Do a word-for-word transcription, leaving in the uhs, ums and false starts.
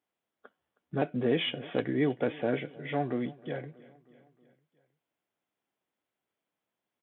Matt Desch a salué au passage Jean-Loïc Galle.